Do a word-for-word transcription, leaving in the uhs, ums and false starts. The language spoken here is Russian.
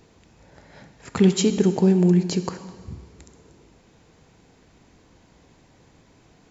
включить другой мультик